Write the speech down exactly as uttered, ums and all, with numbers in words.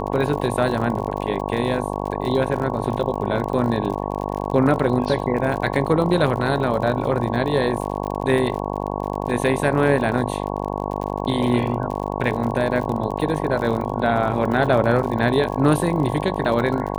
por eso te estaba llamando, porque querías, iba a hacer una consulta popular con el con una pregunta que era, acá en Colombia la jornada laboral ordinaria es de, de seis a nueve de la noche. Y una pregunta era como, ¿quieres que la, reun- la jornada laboral ordinaria no significa que laboren